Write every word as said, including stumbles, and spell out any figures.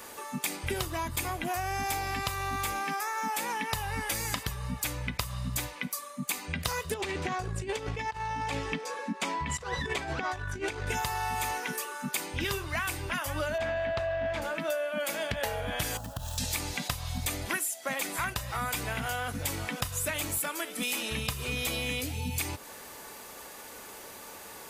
You rock my world. Can't do without you, girl. Stop without you, girl. You rock my world. Respect and honor. Sing some of me.